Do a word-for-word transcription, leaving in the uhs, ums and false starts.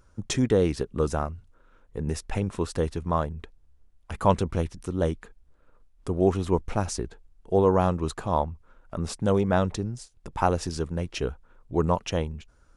And two days at Lausanne, in this painful state of mind, I contemplated the lake. The waters were placid, all around was calm, and the snowy mountains, the palaces of nature, were not changed.